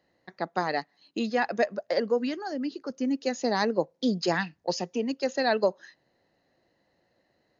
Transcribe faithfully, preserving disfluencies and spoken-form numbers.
acapara. Y ya, el gobierno de México tiene que hacer algo, y ya, o sea, tiene que hacer algo.